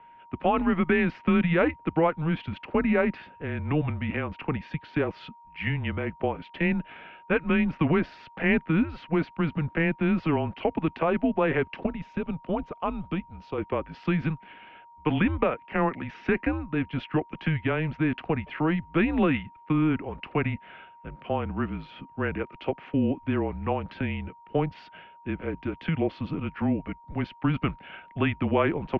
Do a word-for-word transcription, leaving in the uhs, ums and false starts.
The Pine River Bears thirty-eight, the Brighton Roosters twenty-eight, and Normanby Hounds twenty-six, Souths Junior Magpies ten. That means the West Panthers, West Brisbane Panthers, are on top of the table. They have twenty-seven points, unbeaten so far this season. Bulimba currently second. They've just dropped the two games there, twenty-three. Beenleigh third on twenty. And Pine Rivers round out the top four. They're on nineteen points. They've had uh, two losses and a draw, but West Brisbane lead the way on top.